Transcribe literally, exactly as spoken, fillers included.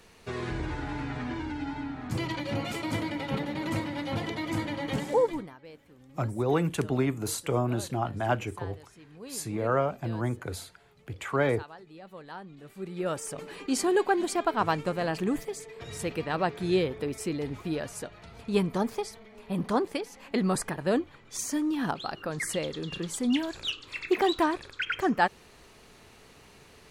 Unwilling to believe the stone is not magical, Sierra and Rinkus betray. Y solo cuando se apagaban todas las luces, se quedaba quieto y silencioso. Y entonces, entonces, el moscardón soñaba con ser un ruiseñor y cantar, cantar.